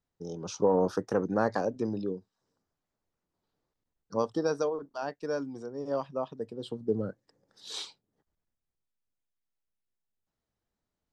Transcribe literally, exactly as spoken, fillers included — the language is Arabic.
يعني مشروع فكرة بدماغك على قد المليون. هو ابتدي ازود معاك كده الميزانية واحدة واحدة كده، شوف دماغك.